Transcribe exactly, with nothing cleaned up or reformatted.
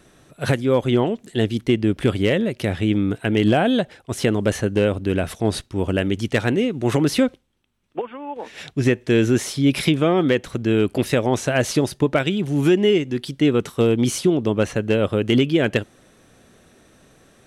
Radio Orient, l'invité de Pluriel, Karim Amellal, ancien ambassadeur de la France pour la Méditerranée. Bonjour monsieur. Bonjour. Vous êtes aussi écrivain, maître de conférences à Sciences Po Paris. Vous venez de quitter votre mission d'ambassadeur délégué inter